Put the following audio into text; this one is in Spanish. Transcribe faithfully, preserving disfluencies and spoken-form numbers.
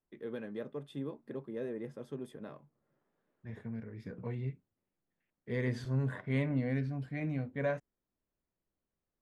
eh, bueno, enviar tu archivo, creo que ya debería estar solucionado. Déjame revisar. Oye, eres un genio, eres un genio. Gracias.